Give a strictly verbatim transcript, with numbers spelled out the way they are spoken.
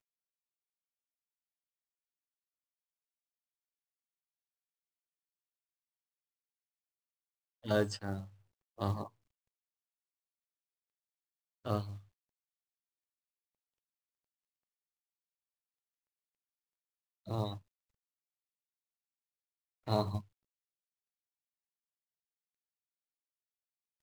अच्छा. हां, हां. हां, हां. हां. हां, हां.